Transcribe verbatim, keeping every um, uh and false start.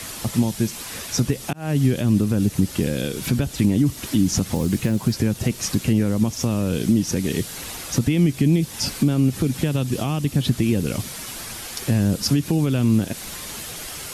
automatiskt. Så att det är ju ändå väldigt mycket förbättringar gjort i Safari. Du kan justera text, du kan göra massa mysiga grejer. Så det är mycket nytt, men fullfjädrad, ja det kanske inte är det då. Eh, så vi får väl en